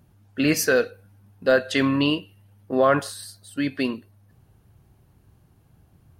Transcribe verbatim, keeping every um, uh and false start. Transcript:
Please sir, the chimney wants sweeping.